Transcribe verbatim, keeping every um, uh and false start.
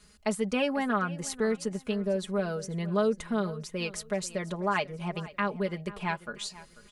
As the day went on, the spirits of the Fingos rose, and in low tones they expressed their delight at having outwitted the Kaffirs.